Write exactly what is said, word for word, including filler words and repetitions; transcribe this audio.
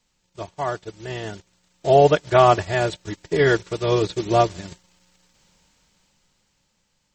the heart of man, all that God has prepared for those who love him.